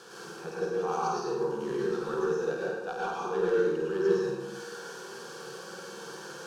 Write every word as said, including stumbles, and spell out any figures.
has been positive over years. In other words, that, that, that popularity of the prison